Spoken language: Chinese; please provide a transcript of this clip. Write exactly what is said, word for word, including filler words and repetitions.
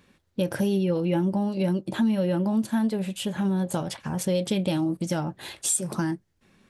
也可以有员工员，他们有员工餐，就是吃他们的早茶，所以这点我比较喜欢。